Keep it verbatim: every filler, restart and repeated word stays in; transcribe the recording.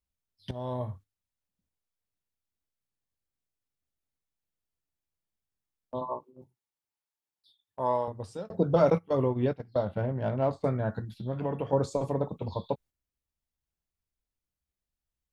اه. اه. اه بس رتب بقى، رتب اولوياتك بقى، فاهم يعني؟ انا اصلا يعني كان في دماغي برضو حوار السفر ده، كنت بخطط.